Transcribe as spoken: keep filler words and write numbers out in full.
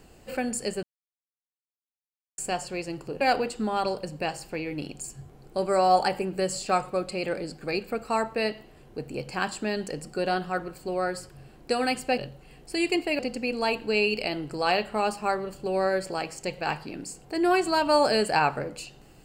The difference is that accessories included. Figure out which model is best for your needs. Overall, I think this Shark rotator is great for carpet. With the attachment, it's good on hardwood floors. Don't expect it. So you can figure it to be lightweight and glide across hardwood floors like stick vacuums. The noise level is average.